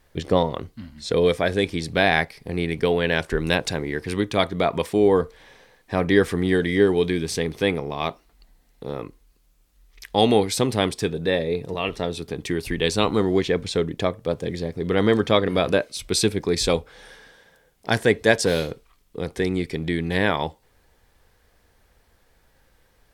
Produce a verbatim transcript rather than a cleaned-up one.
was gone. Mm-hmm. So if I think he's back, I need to go in after him that time of year. Because we've talked about before how deer from year to year will do the same thing a lot. Um, almost sometimes to the day, a lot of times within two or three days. I don't remember which episode we talked about that exactly, but I remember talking about that specifically. So I think that's a, a thing you can do now.